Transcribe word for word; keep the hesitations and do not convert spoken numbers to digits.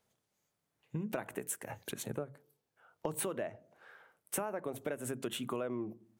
Hmm? Praktické. Přesně tak. O co jde? Celá ta konspirace se točí kolem